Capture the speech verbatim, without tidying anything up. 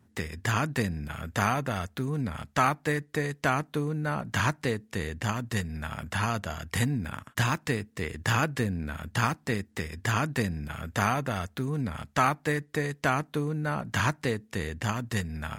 te, dadenna, dadatuna, datete, datuna, datete, dadenna, dadadenna, datete, dadenna, datete, dadenna, dadatuna, datete, datuna, datete, dadenna,